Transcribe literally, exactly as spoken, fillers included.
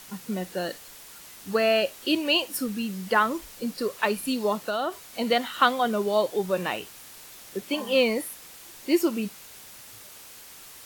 method, where inmates will be dunked into icy water and then hung on a wall overnight. The thing is, this will be